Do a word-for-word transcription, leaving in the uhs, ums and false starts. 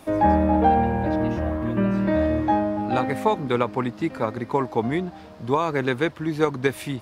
La réforme de la politique agricole commune doit relever plusieurs défis.